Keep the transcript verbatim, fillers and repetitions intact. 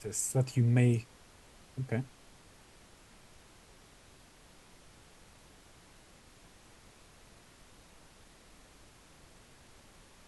practice that you may... Okay.